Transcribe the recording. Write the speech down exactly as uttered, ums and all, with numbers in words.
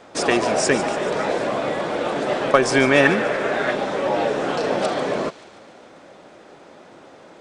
Stays in sync. If I zoom in,